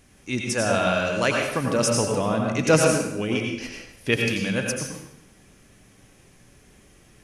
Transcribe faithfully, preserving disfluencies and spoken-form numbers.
it, uh, like From Dusk Till Dawn, it doesn't wait fifty minutes before